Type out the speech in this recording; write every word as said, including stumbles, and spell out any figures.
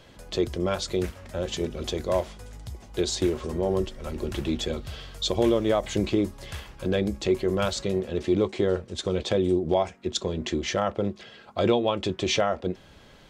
take the masking, and actually I'll take off this here for a moment and I'll go into detail. So hold on the Option key and then take your masking, and if you look here, it's going to tell you what it's going to sharpen. I don't want it to sharpen